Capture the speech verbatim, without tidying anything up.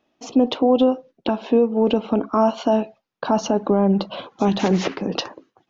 Die Messmethode dafür wurde von Arthur Casagrande weiterentwickelt.